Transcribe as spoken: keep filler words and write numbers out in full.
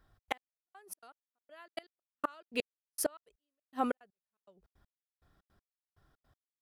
Amazon सँ हमरा लेल पठाओल गेल सब ईमेल हमरा देखाउ।